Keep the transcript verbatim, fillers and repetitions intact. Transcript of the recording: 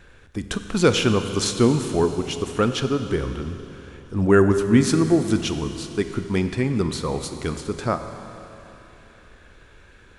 They took possession of the stone fort which the French had abandoned, and where with reasonable vigilance they could maintain themselves against attack.